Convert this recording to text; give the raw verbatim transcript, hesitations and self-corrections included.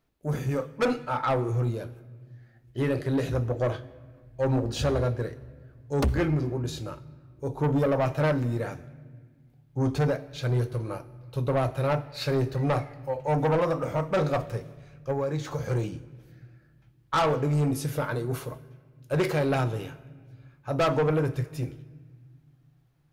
وحيو من أعاوي هريال عيدا كاللحظة بقرة أو مقدشة لغا ديري أو قلم تقول لسنا أو كوبيا لباتران اللي يراد قوتدا شانية تمنات تضباتران شانية تمنات أو قبل هذا الحوار من غبتي قواريش كحري عاود نبيهم يسفع عن يوفر هذيك اللحظة هذا قبل هذا التكتين